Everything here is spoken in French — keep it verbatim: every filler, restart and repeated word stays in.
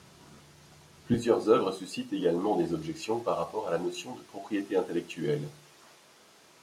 Plusieurs œuvres suscitent également des objections par rapport à la notion de propriété intellectuelle.